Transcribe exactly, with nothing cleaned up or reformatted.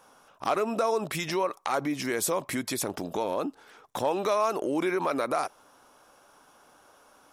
아름다운 비주얼 아비주에서 뷰티 상품권, 건강한 오리를 만나다